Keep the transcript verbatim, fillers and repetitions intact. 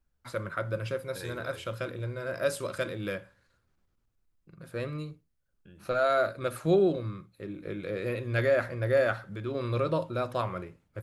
احسن من حد، انا شايف نفسي ان انا ايوه، ايوه. افشل خلق الله، ان انا اسوأ خلق الله. فاهمني؟ مم. فمفهوم ال- ال- النجاح النجاح بدون رضا لا طعم ليه.